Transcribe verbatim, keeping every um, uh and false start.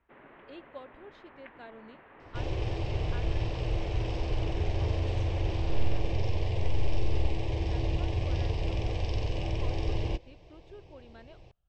এই কঠোর শীতের কারণে প্রচুর পরিমাণে